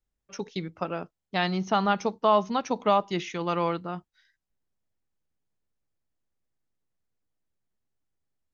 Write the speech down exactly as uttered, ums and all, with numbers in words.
çok iyi bir para. Yani insanlar çok daha azına çok rahat yaşıyorlar orada.